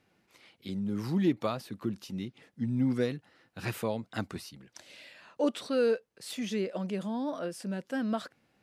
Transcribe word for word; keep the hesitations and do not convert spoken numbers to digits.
Et il ne voulait pas se coltiner une nouvelle réforme impossible. Autre sujet, Enguerrand, ce matin, Marc